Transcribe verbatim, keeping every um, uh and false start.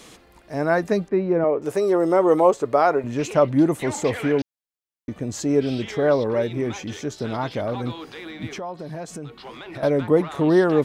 And I think the, you know, the thing you remember most about it is just how beautiful Sophia looks. You can see it in the trailer right here. She's just a knockout. And Charlton Heston had a great career of